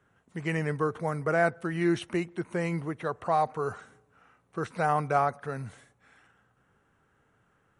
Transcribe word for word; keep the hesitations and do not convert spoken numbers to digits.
beginning in verse one. But as for you, speak the things which are proper for sound doctrine.